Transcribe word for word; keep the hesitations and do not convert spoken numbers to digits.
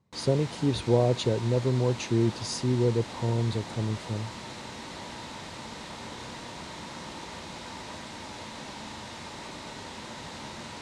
Sunny keeps watch at Nevermore Tree to see where the poems are coming from.